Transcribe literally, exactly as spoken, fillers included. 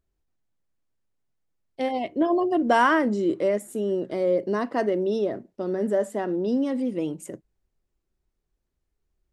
É, não, na verdade, é assim, é, na academia, pelo menos essa é a minha vivência.